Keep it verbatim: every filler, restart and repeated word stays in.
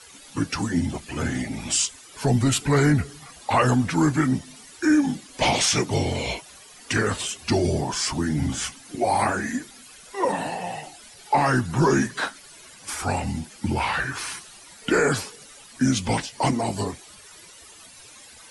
between the planes. From this plane, I am driven impossible. Death's door swings wide. I break from life. Death is but another